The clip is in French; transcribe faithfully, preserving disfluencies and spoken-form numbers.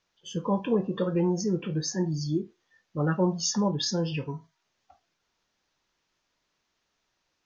Ce canton était organisé autour de Saint-Dizier dans l'arrondissement de Saint-Girons.